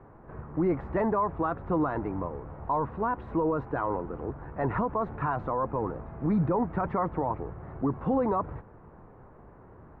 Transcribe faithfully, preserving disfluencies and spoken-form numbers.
We extend our flaps to landing mode. Our flaps slow us down a little and help us pass our opponent. We don't touch our throttle. We're pulling up